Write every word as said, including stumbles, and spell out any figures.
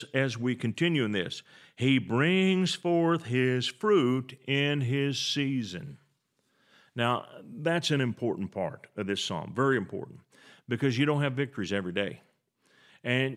as we continue in this. He brings forth his fruit in his season. Now, that's an important part of this psalm, very important, because you don't have victories every day. And